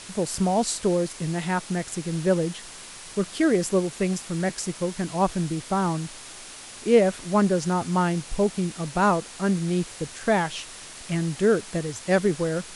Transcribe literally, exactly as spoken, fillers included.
small stores in the half-Mexican village, where curious little things from Mexico can often be found, if one does not mind poking about underneath the trash and dirt that is everywhere